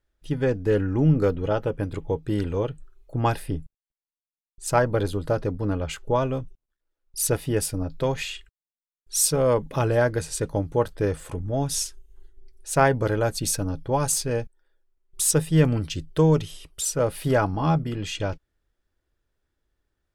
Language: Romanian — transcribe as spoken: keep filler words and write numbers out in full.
obiective de lungă durată pentru copiii lor, cum ar fi să aibă rezultate bune la școală, să fie sănătoși, să aleagă să se comporte frumos, să aibă relații sănătoase, să fie muncitori, să fie amabili și atât.